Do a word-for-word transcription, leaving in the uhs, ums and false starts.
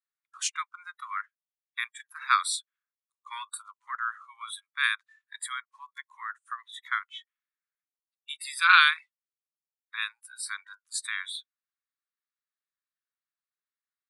pushed open the door, entered the house, called to the porter who was in bed and who had pulled the cord from his couch. "It is I," and ascended the stairs.